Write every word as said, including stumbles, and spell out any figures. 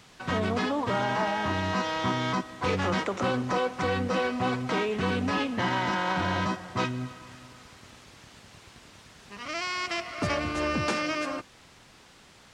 En un lugar que pronto, pronto tendremos que eliminar.